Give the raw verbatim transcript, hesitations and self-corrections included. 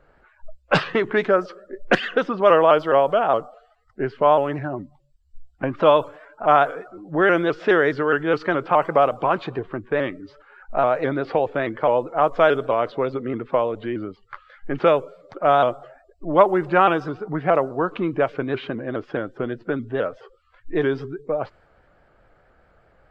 because this is what our lives are all about, is following Him. And so uh, we're in this series where we're just going to talk about a bunch of different things uh, in this whole thing called Outside of the Box, What Does It Mean to Follow Jesus? And so uh, what we've done is, is we've had a working definition in a sense, and it's been this. It is uh,